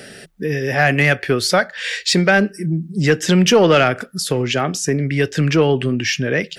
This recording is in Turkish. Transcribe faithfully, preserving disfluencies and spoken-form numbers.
her ne yapıyorsak. Şimdi ben yatırımcı olarak soracağım. Senin bir yatırımcı olduğunu düşünerek.